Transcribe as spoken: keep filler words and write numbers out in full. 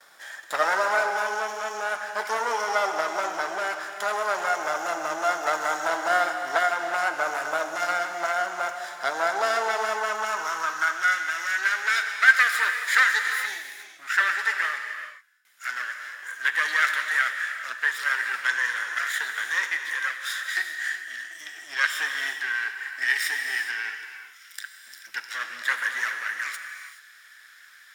Attention, changer de fille, ou changer de gars. Alors, le gaillard, quand il a empêché avec le balai, là, lâché le balai, et puis alors, il, il, il a essayé de, il a essayé de, de prendre une cavalière ou un gars.